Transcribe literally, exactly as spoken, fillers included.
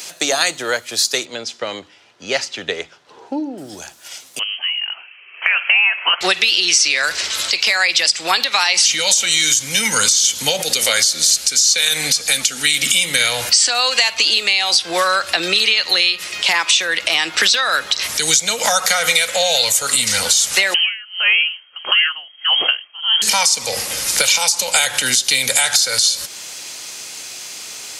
F B I director's statements from yesterday. Whoo. Would be easier to carry just one device. She also used numerous mobile devices to send and to read email so that the emails were immediately captured and preserved. There was no archiving at all of her emails. There It's possible that hostile actors gained access